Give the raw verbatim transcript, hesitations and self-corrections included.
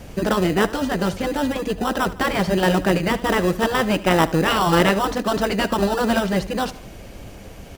Centro de datos de doscientas veinticuatro hectáreas en la localidad zaragozana de Calatorao. Aragón se consolida como uno de los destinos